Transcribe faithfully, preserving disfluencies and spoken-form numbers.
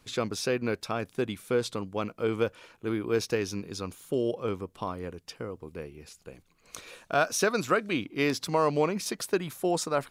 Jean Besaidenow tied thirty-first on one over. Louis Oosthuizen is on four over par. He had a terrible day yesterday. Uh, Sevens Rugby is tomorrow morning, six thirty-four South Africa.